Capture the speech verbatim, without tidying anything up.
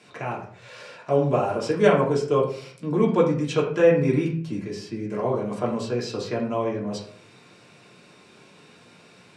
a un bar. Seguiamo questo un gruppo di diciottenni ricchi che si drogano, fanno sesso, si annoiano,